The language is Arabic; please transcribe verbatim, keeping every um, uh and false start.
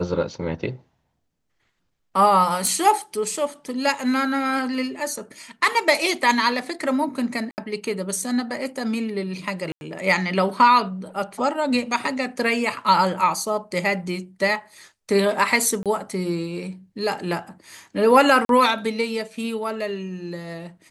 أزرق سمعتي؟ اه، شفته شفته. لا، انا انا للاسف انا بقيت انا على فكره ممكن كان قبل كده، بس انا بقيت اميل للحاجه ال- يعني لو هقعد اتفرج يبقى حاجه تريح الاعصاب، تهدي بتاع ت- احس بوقت. لا لا، ولا الرعب ليا فيه، ولا